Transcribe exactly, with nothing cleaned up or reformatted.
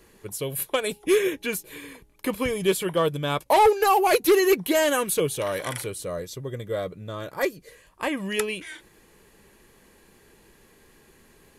It's so funny. Just completely disregard the map. Oh no, I did it again! I'm so sorry. I'm so sorry. So we're gonna grab nine. I I really